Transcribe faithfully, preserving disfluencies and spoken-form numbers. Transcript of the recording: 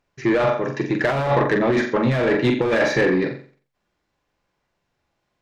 ciudad fortificada porque no disponía de equipo de asedio.